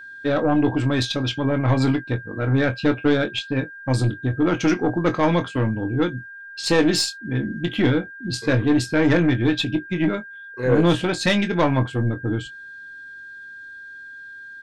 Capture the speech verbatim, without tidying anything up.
veya on dokuz Mayıs çalışmalarına hazırlık yapıyorlar veya tiyatroya işte hazırlık yapıyorlar. Çocuk okulda kalmak zorunda oluyor. Servis e, bitiyor. İster gel ister gelme diyor. Çekip gidiyor. Evet. Ondan sonra sen gidip almak zorunda kalıyorsun.